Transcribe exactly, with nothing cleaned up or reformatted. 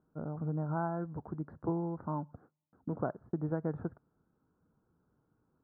euh, en général, beaucoup d'expos. Enfin, donc ouais, c'est déjà quelque chose